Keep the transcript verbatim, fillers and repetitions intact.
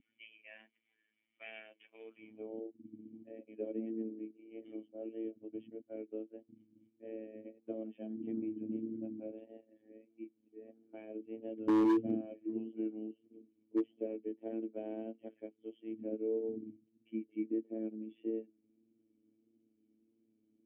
و تولید و اداره زندگی روزمره یا خودش بپردازه. دانش همین که میدونید بالاخره هیچ مرزی نداره و روز به روز گسترده تر و تخصصی تر و پیچیده تر میشه.